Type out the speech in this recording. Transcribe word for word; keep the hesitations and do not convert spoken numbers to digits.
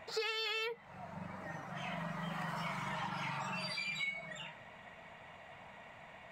शेर।